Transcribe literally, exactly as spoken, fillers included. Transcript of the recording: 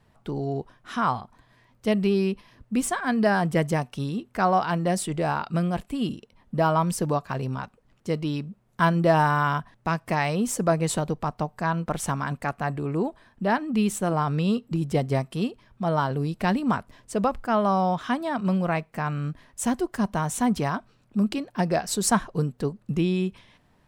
satu hal. Jadi bisa Anda jajaki kalau Anda sudah mengerti dalam sebuah kalimat. Jadi Anda pakai sebagai suatu patokan persamaan kata dulu dan diselami, dijajaki melalui kalimat. Sebab kalau hanya menguraikan satu kata saja, mungkin agak susah untuk di